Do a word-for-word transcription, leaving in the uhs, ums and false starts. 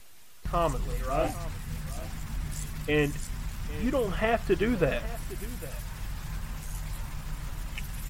commonly, right? And you don't have to do that.